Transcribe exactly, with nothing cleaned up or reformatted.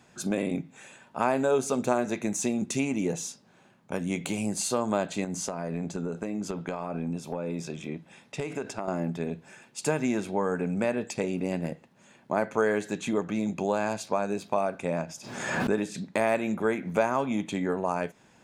mean. I know sometimes it can seem tedious, but you gain so much insight into the things of God and His ways as you take the time to study His Word and meditate in it. My prayer is that you are being blessed by this podcast, that it's adding great value to your life.